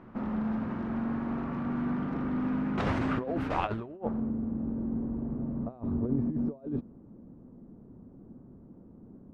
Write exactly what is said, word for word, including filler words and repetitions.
Grove, hallo? Ach, wenn ich sie so alle